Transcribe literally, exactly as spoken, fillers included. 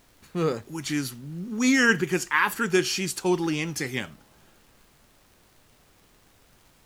Which is weird, because after this, she's totally into him.